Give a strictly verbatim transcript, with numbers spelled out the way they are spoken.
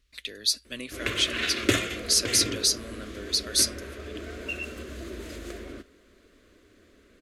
Many fractions involving sexagesimal numbers are simplified.